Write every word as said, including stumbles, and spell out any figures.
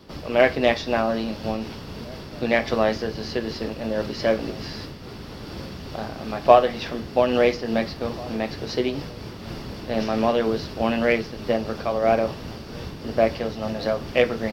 American nationality and one who naturalized as a citizen in the early seventies. Uh, my father, he's from born and raised in Mexico, in Mexico City, and my mother was born and raised in Denver, Colorado, in the back hills known as Evergreen.